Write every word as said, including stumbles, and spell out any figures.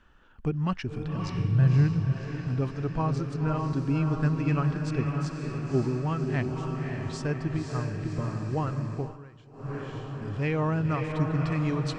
but much of it has been measured, and of the deposits known to be within the United States, over one half are said to be owned by one corporation. They are enough to continue its